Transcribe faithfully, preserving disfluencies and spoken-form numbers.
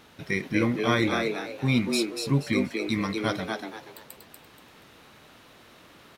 Long Island, Queens, Brooklyn y Manhattan.